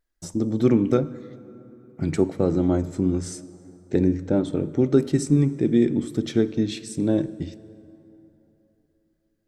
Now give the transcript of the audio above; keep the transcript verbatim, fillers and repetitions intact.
Aslında bu durumda hani çok fazla mindfulness denedikten sonra burada kesinlikle bir usta çırak ilişkisine